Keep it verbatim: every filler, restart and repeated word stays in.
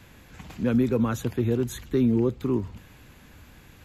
Minha amiga Márcia Ferreira disse que tem outro